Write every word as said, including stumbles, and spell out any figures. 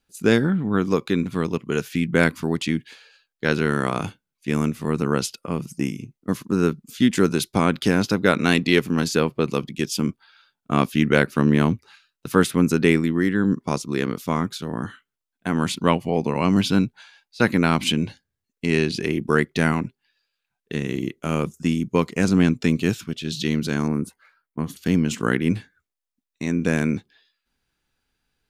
there. We're looking for a little bit of feedback for what you guys are uh, feeling for the rest of the, or for the future of this podcast. I've got an idea for myself, but I'd love to get some uh, feedback from you. The first one's a daily reader, possibly Emmett Fox or Emerson, Ralph Waldo Emerson. Second option is a breakdown a, of the book As a Man Thinketh, which is James Allen's most famous writing. And then